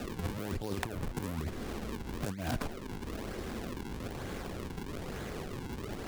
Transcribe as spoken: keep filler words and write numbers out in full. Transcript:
more political than that.